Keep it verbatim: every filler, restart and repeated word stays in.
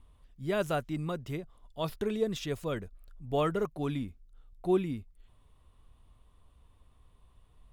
या जातींमध्ये Australian shepherd, border कोली, कोली